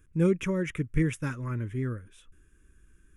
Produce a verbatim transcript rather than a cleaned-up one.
No charge could pierce that line of heroes.